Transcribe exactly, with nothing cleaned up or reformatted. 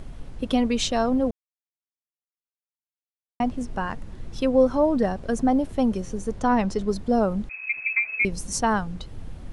He can be shown a behind his back. He will hold up as many fingers as the times it was blown gives the sound.